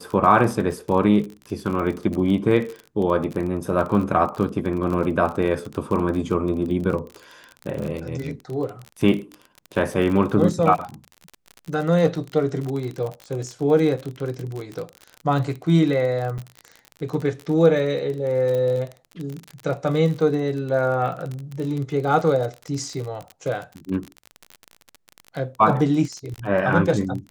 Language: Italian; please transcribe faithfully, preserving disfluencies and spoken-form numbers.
sforare, se le sfori ti sono retribuite o a dipendenza da contratto ti vengono ridate sotto forma di giorni di libero. Eh, Addirittura. Sì, cioè sei molto Questo dubitato. da noi è tutto retribuito, se le sfori è tutto retribuito, ma anche qui le, le coperture e le- il trattamento del- dell'impiegato è altissimo, cioè Mm. è, è Poi, bellissimo. eh, A me piace anche, tanto.